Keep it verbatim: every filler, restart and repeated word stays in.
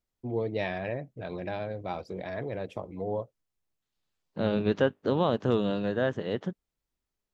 mua nhà đấy là người ta vào dự án người ta chọn mua. Ừ. Ờ, người ta đúng rồi, thường là người ta sẽ thích